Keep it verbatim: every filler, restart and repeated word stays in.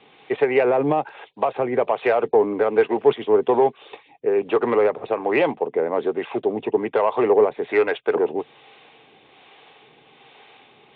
ese día el alma va a salir a pasear con grandes grupos y sobre todo eh, yo que me lo voy a pasar muy bien, porque además yo disfruto mucho con mi trabajo y luego las sesiones, espero que os guste.